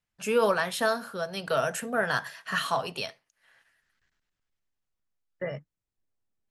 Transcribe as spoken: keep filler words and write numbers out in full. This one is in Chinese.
只有蓝山和那个春梦兰还好一点。对。